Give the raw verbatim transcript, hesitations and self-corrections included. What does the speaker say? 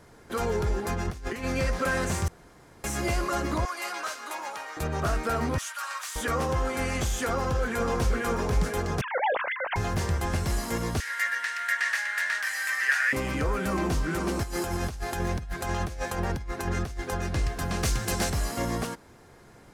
И не простить не могу, не могу, потому что все еще люблю. Я ее люблю.